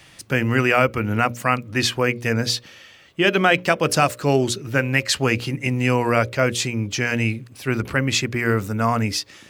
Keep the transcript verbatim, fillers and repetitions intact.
It's been really open and upfront this week, Dennis. You had to make a couple of tough calls the next week in, in your uh, coaching journey through the premiership era of the nineties.